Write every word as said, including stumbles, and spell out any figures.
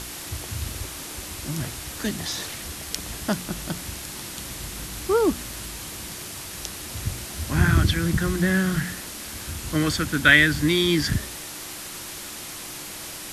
Oh my goodness. Woo! Wow, it's really coming down. Almost up to Diane's knees.